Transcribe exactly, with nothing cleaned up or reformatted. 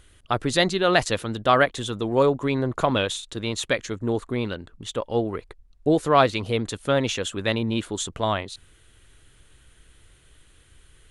I presented a letter from the directors of the Royal Greenland Commerce to the Inspector of North Greenland, Mister Ulrich, authorizing him to furnish us with any needful supplies.